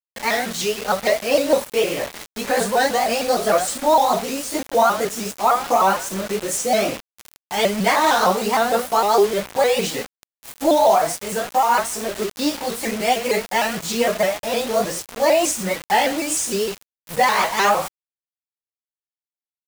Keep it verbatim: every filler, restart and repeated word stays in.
and g of the angle theta, because when the angles are small, these two quantities are approximately the same. And now we have the following equation. Force is approximately equal to negative mg of the angle displacement, and we see that our